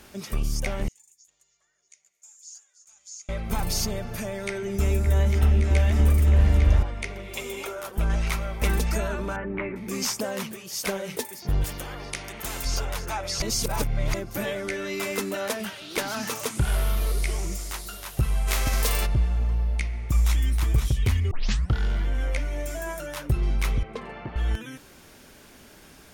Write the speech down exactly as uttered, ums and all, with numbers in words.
until you stun. Pop champagne really ain't nothing. In the club, my nigga be stunned, stunned. Pop champagne really ain't nothing.